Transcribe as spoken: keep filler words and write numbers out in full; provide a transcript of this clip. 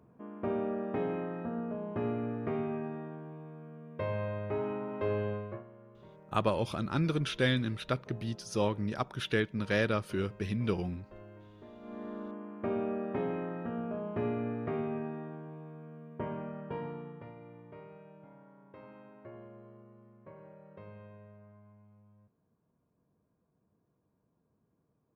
Aber auch an anderen Stellen im Stadtgebiet sorgen die abgestellten Räder für Behinderungen.